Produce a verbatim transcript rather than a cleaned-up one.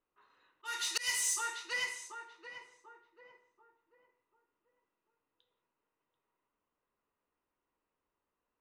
Watch this! Watch this! Watch this! Watch this! Watch this!